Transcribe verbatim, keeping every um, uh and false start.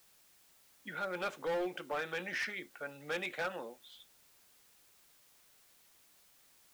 You have enough gold to buy many sheep and many camels.